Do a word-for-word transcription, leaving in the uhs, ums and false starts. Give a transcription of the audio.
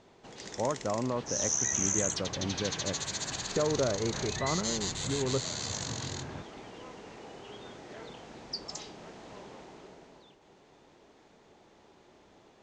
or download the access media dot n z app. Kia ora e te whānau, you're listening.